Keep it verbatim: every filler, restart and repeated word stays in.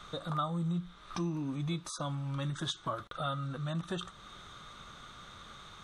Uh, now we need to edit some manifest part, and manifest